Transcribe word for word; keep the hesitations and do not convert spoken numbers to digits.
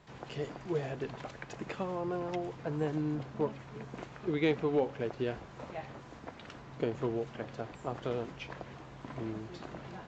Okay, we're headed back to the car now, and then what? Are we going for a walk later? Yeah. Yeah. Going for a walk later after lunch. And